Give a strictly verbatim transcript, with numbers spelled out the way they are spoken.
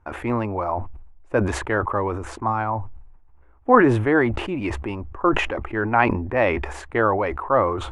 "Not feeling well," said the Scarecrow with a smile. "For it is very tedious being perched up here night and day to scare away crows.